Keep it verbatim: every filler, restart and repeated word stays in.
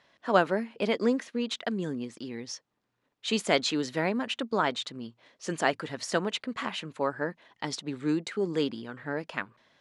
However, it at length reached Amelia's ears. She said she was very much obliged to me, since I could have so much compassion for her as to be rude to a lady on her account.